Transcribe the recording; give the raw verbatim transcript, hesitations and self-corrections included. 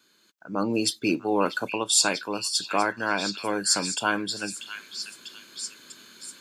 Among these people were a couple of cyclists, a gardener I employed sometimes, and a